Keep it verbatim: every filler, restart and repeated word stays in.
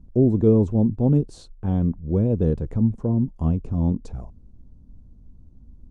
All the girls want bonnets, and where they're to come from I can't tell.